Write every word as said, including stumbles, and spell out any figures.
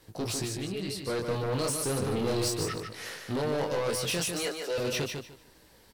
Курсы изменились, поэтому у нас цены поменялись тоже. Но сейчас нет четкого